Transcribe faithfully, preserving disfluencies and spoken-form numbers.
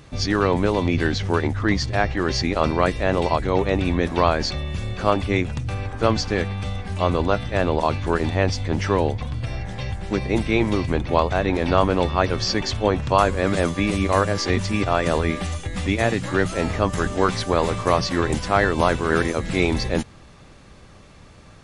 zero millimeters for increased accuracy on right analog O N E mid-rise, concave, thumbstick, on the left analog for enhanced control. With in-game movement while adding a nominal height of six point five millimeters versatile, the added grip and comfort works well across your entire library of games and